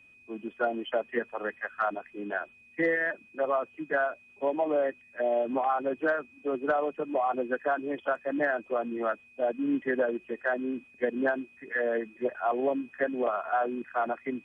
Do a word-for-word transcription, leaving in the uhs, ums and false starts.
وردستاني شاتية فرق خانقينا تي لراسيدا ومالك معالجة دوزراوة المعالجة كان هي شاكنة أنتواني وستادين كده بتكاني جريان أول كان وآي خانقين